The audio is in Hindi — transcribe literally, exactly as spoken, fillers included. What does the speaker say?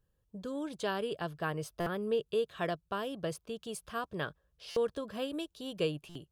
दूर जारी अफ़गानिस्तान में एक हड़प्पाई बस्ती की स्थापना शोरतुघई में की गई थी।